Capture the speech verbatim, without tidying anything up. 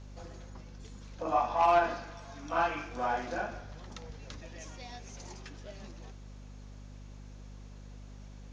For the highest money raiser,